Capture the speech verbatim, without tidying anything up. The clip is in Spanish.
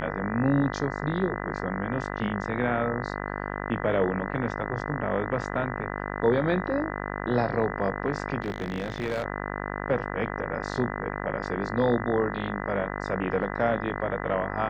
hace mucho frío, pues son menos quince grados, y para uno que no está acostumbrado es bastante. Obviamente la ropa pues que yo tenía sí era perfecta, era súper para hacer snowboarding, para salir a la calle, para trabajar.